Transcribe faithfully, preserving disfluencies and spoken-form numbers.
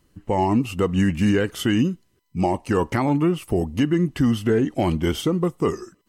Barnes, W G X C. Mark your calendars for Giving Tuesday on December third.